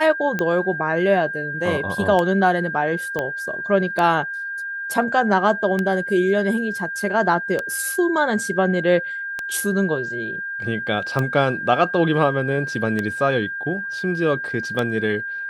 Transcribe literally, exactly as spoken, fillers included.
빨고 널고 말려야 어, 되는데 어, 비가 어. 오는 날에는 말릴 수도 없어. 그러니까 잠깐 나갔다 온다는 그 일련의 행위 자체가 나한테 수많은 집안일을 주는 거지. 그러니까 잠깐 나갔다 오기만 하면은 집안일이 쌓여 있고 심지어 그 집안일을